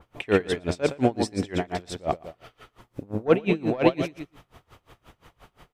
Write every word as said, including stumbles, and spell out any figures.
curious, and aside from all these things you're an activist about, what do you, why do you